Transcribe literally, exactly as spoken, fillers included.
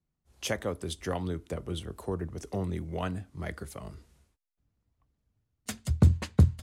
Check out this drum loop that was recorded with only one microphone.